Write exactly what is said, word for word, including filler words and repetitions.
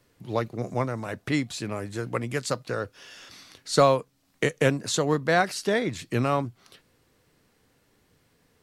like one of my peeps, you know, just, when he gets up there. So, and so we're backstage, you know.